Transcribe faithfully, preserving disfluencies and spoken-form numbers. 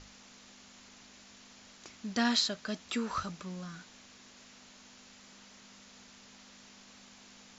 даша катюха была